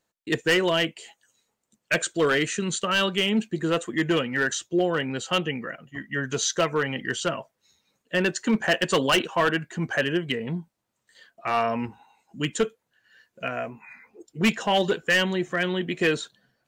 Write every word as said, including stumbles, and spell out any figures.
if they like exploration style games, because that's what you're doing. You're exploring this hunting ground. You're, you're discovering it yourself. And it's comp- it's a lighthearted, competitive game. Um, we took, um, we called it family friendly because